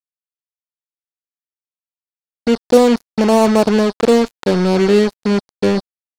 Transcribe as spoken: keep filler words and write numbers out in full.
Бетон с мраморной крошкой на лестнице.